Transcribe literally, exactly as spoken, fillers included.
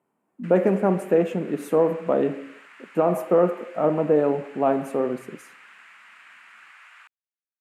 Beckenham station is served by Transperth Armadale line services.